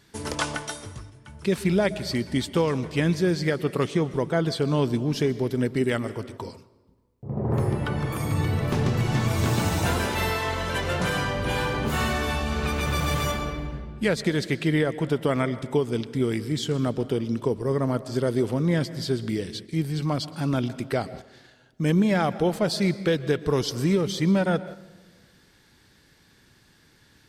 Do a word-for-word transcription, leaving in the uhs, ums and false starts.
Και φυλάκιση της Storm Kientzes για το τροχαίο που προκάλεσε ενώ οδηγούσε υπό την επίρρεια ναρκωτικών. Γεια σας κυρίες και κύριοι, ακούτε το αναλυτικό δελτίο ειδήσεων από το ελληνικό πρόγραμμα της ραδιοφωνίας της ες μπι ες. Είδης μας αναλυτικά. Με μία απόφαση πέντε προς δύο σήμερα